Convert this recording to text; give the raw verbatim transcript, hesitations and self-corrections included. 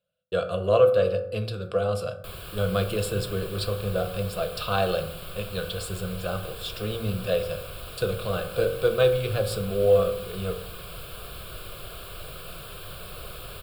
you know, a lot of data into the browser. You know, my guess is we're, we're talking about things like tiling, you know, just as an example, streaming data to the client. But but maybe you have some more, you know,